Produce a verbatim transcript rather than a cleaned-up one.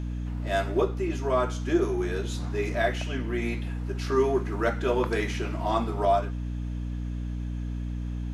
And what these rods do is they actually read the true or direct elevation on the rod.